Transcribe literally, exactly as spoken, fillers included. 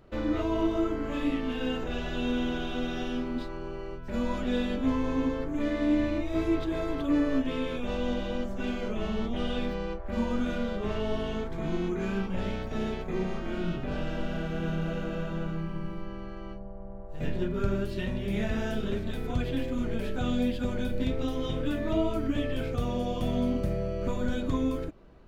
The birds in the air lift their voices to the sky, so the people of the Lord raise a song.